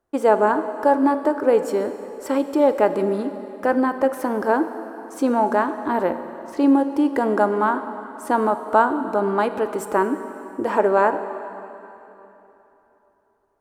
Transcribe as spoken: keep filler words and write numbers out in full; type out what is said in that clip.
बिजाबा कर्नाटक रायजो साहित्य एकादेमि, कर्नाटक संघ, शिम'गा आरो श्रीमती गंगाम्मा स'मप्पा बोम्माइ प्रतिष्ठान, धारवाड़।